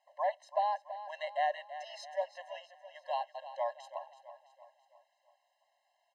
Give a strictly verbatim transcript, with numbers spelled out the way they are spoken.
Bright spot, when they added destructively, you got a dark spot.